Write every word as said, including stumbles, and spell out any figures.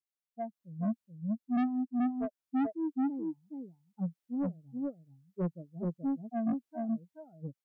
That's the that's the that's the that's the that's the that's the